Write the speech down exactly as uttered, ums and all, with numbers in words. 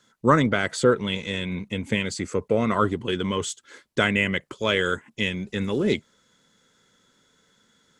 running back, certainly in, in fantasy football, and arguably the most dynamic player in, in the league.